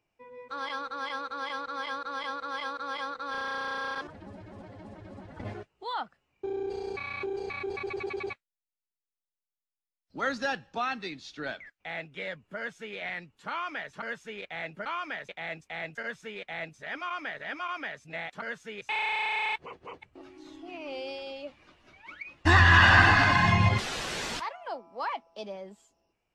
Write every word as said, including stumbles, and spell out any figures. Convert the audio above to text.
Look! Where's that bonding strip? And give Percy and Thomas, Percy and Thomas, and and Percy and Thomas, Thomas, net Percy. Okay. I don't know what it is.